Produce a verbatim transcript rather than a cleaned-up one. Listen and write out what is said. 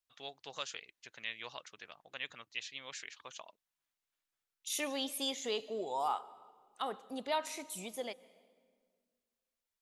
多多喝水，这肯定有好处，对吧？我感觉可能也是因为我水喝少了。吃 V C 水果哦，你不要吃橘子类。